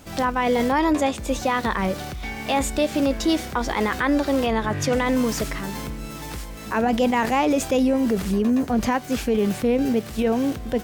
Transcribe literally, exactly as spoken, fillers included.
mittlerweile neunundsechzig Jahre alt. Er ist definitiv aus einer anderen Generation an Musikern. Aber generell ist er jung geblieben und hat sich für den Film mit jung